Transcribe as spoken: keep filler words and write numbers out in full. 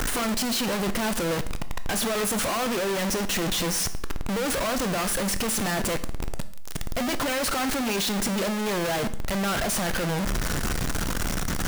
from teaching of the Catholic, as well as of all the Oriental churches, both Orthodox and Schismatic. It declares confirmation to be a mere rite and not a sacrament.